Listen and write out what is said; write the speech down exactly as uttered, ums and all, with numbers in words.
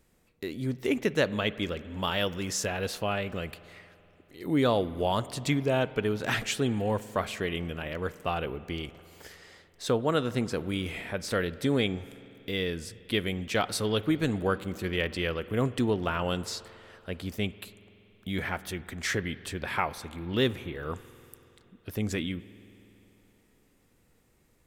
You'd think that that might be like mildly satisfying. Like we all want to do that, but it was actually more frustrating than I ever thought it would be. So one of the things that we had started doing is giving jobs. So like we've been working through the idea, like we don't do allowance. Like you think you have to contribute to the house. Like you live here. The things that you